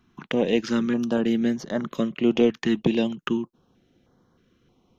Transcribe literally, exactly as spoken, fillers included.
Otto examined the remains and concluded they belonged to